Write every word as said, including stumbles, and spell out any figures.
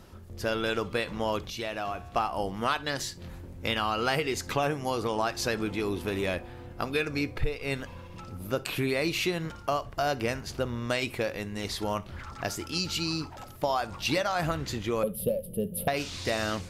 to a little bit more Jedi battle madness in our latest Clone Wars lightsaber duels video. I'm going to be pitting the creation up against the maker in this one, as the E G five Jedi Hunter droid sets to take down